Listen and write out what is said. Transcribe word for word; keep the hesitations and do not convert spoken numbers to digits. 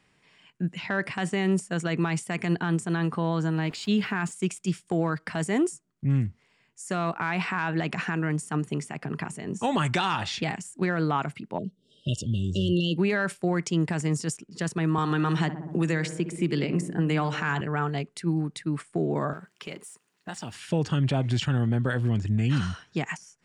her cousins, as like my second aunts and uncles, and like she has sixty-four cousins. Mm. So I have like a hundred and something second cousins. Oh my gosh. Yes. We are a lot of people. That's amazing. And like we are fourteen cousins, just just my mom. My mom had with her six siblings, and they all had around like two to four kids. That's a full-time job just trying to remember everyone's name. Yes.